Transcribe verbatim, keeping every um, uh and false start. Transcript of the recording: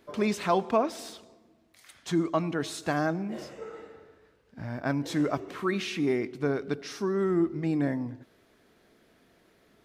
Please help us to understand uh, and to appreciate the, the true meaning